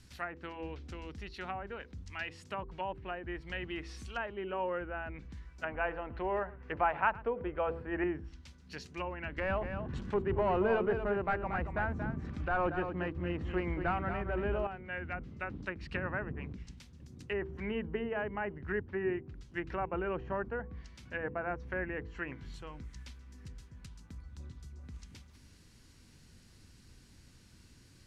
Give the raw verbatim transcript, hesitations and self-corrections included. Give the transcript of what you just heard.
try to, to teach you how I do it. My stock ball flight is maybe slightly lower than, than guys on tour. If I had to, because it is just blowing a gale, just put the ball a little bit further back on my stance. That'll just make me swing down on it a little, and uh, that, that takes care of everything. If need be, I might grip the, the club a little shorter, uh, but that's fairly extreme. So.